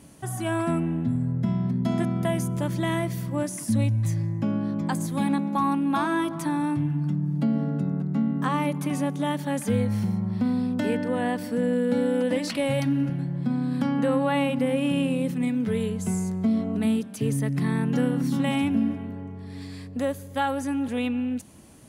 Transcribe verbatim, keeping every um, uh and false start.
I was young, the taste of life was sweet as when upon my tongue I teased life as if it were a foolish game. The way the evening breeze may tease a kind of flame, the thousand dreams